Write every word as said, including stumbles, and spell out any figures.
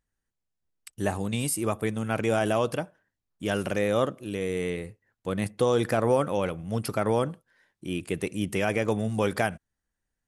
Las unís y vas poniendo una arriba de la otra y alrededor le pones todo el carbón o bueno, mucho carbón y que te, y te va a quedar como un volcán.